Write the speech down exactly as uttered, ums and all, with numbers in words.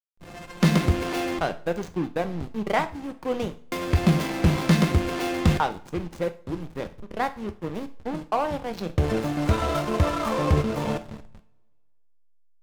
Estàs escoltant Ràdio Cunit. Al cent set punt zero. ràdio cunit punt org.